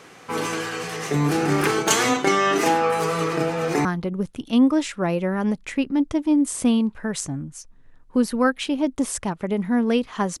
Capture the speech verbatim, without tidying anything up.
With the English writer on the treatment of insane persons, whose work she had discovered in her late husband's